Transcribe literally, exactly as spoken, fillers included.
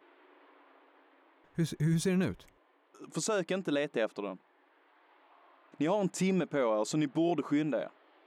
Hur, hur ser den ut? Försök inte leta efter den. Ni har en timme på er så ni borde skynda er.